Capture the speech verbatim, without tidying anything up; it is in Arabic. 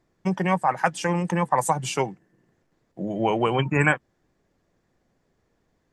ممكن يقف على حد شغل، ممكن يقف على صاحب الشغل. و- و- وانت هنا.